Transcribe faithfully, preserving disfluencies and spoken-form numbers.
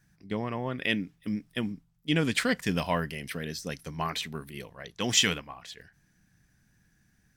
going on. And, and, and, you know, the trick to the horror games, right, is like the monster reveal, right? Don't show the monster.